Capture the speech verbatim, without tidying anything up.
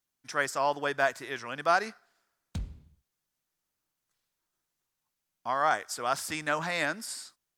Trace all the way back to Israel. Anybody? All right, so I see no hands.